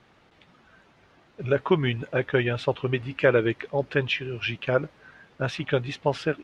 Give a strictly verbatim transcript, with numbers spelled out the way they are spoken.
La commune accueille un centre médical avec antenne chirurgicale ainsi qu'un dispensaire